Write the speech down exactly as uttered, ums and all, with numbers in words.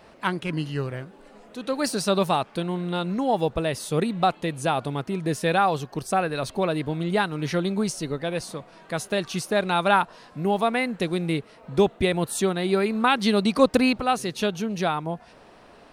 anche migliore. Tutto questo è stato fatto in un nuovo plesso ribattezzato Matilde Serao, succursale della scuola di Pomigliano, un liceo linguistico che adesso Castel Cisterna avrà nuovamente, quindi doppia emozione io immagino. Dico tripla se ci aggiungiamo